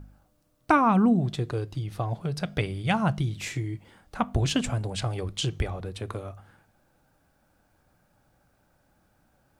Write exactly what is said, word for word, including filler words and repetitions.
大陆这个地方或者在北亚地区，它不是传统上有制表的这个